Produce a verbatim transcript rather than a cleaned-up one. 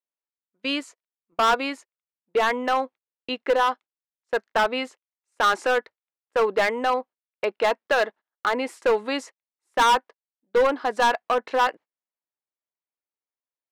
वीस बावीस ब्याण्णव इकरा सत्तावीस सासठ चौद्याण्णव एक्यात्तर आनी सव्वीस सात दोन हजार अठरा